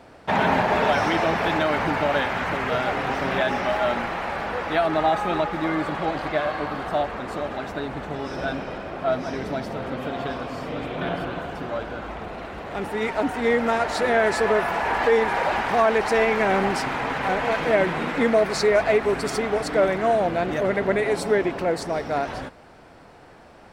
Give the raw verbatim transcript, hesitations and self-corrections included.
Like, we both didn't know if we got it until the, until the end, but um, yeah, on the last one, like, we knew it was important to get over the top and sort of like stay in control of the event, um, and it was nice to, to finish it as, as we did to, to ride there. And for you, and for you Matt, you know, sort of being piloting and uh, you know, you obviously are able to see what's going on, and yeah. when, it, when it is really close like that.